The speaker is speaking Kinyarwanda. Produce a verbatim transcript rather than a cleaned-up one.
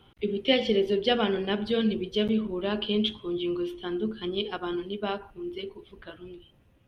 Ibitekerezo by'abantu nabyo ntibijya bihura, kenshi ku ngingo zitandukanye abantu ntibakunze kuvuga rumwe.